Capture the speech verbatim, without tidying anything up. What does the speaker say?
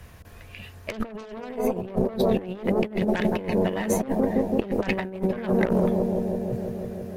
El gobierno decidió construir en el Parque del Palacio y el Parlamento lo aprobó.